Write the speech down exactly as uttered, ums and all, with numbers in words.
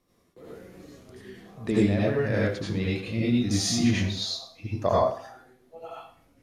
They never have to make any decisions, he thought.